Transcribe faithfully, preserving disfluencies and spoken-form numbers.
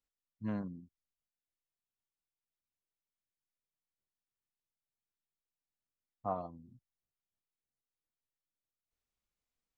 हम्म। हाँ।